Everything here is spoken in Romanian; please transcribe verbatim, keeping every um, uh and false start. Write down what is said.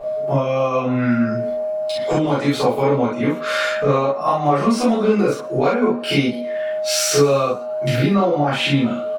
cu motiv sau fără motiv, am ajuns să mă gândesc, oare e ok să vină o mașină